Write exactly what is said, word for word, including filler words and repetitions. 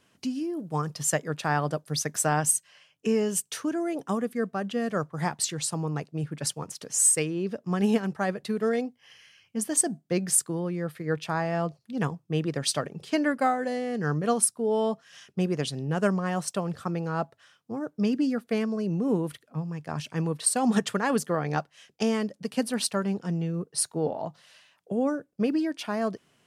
Do you want to set your child up for success? Is tutoring out of your budget, or perhaps you're someone like me who just wants to save money on private tutoring? Is this a big school year for your child? You know, maybe they're starting kindergarten or middle school. Maybe there's another milestone coming up. Or maybe your family moved. Oh my gosh, I moved so much when I was growing up, and the kids are starting a new school. Or maybe your child